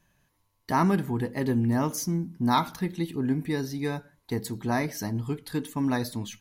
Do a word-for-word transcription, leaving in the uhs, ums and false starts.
Damit wurde Adam Nelson nachträglich Olympiasieger, der zugleich seinen Rücktritt vom Leistungssport